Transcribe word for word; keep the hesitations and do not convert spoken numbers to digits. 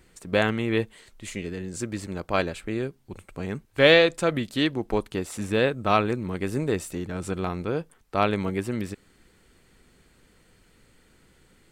beğenmeyi ve düşüncelerinizi bizimle paylaşmayı unutmayın. Ve tabii ki bu podcast size Darlin Magazin desteğiyle hazırlandı. Darlin Magazin bizi